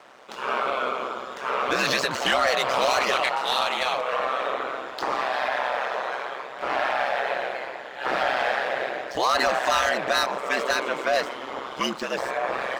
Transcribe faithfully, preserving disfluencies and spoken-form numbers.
This is just infuriating Claudio. Look at Claudio. Claudio firing back with fist after fist. Boot to the...